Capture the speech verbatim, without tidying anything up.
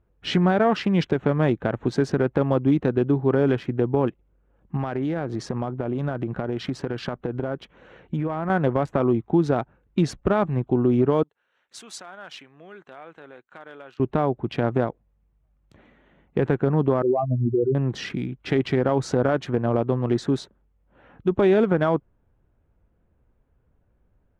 Și mai erau și niște femei care fuseseră tămăduite de duhuri rele și de boli. Maria, zise Magdalena, din care ieșiseră șapte draci, Ioana, nevasta lui Cuza, ispravnicul lui Irod, Susana și multe altele care îl ajutau cu ce aveau. Iată că nu doar oamenii de rând și cei ce erau săraci veneau la Domnul Iisus. După el veneau